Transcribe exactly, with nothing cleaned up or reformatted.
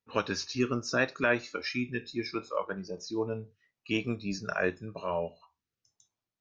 protestieren zeitgleich verschiedene Tierschutzorganisationen gegen diesen alten Brauch.